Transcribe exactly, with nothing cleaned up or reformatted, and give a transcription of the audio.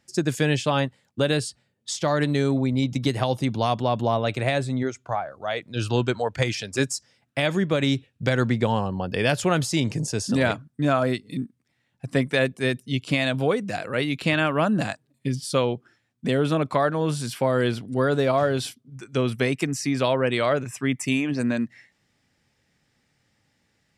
to the finish line. Let us start anew. We need to get healthy, blah, blah, blah, like it has in years prior, right? And there's a little bit more patience. It's everybody better be gone on Monday. That's what I'm seeing consistently. Yeah. You know, I think that, that you can't avoid that, right? You can't outrun that. So the Arizona Cardinals, as far as where they are, is th- those vacancies already are, the three teams, and then